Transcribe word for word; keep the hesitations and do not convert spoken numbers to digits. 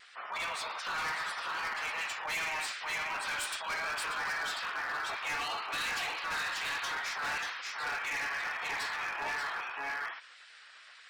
Wheels and tires, teenage wheels, wheels, those Toyota tires, tires again, nineteen thirty-two, trying to try again, yes, there, there.